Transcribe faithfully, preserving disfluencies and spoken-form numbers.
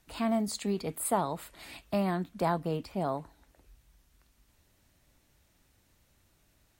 Cannon Street itself, and Dowgate Hill.